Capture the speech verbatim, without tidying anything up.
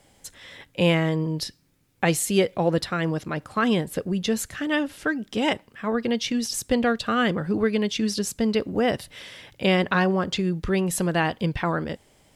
And I see it all the time with my clients that we just kind of forget how we're going to choose to spend our time or who we're going to choose to spend it with. And I want to bring some of that empowerment